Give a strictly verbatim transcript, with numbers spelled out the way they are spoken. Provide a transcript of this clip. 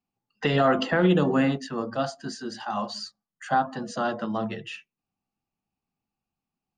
They are carried away to Augustus's house, trapped inside the luggage.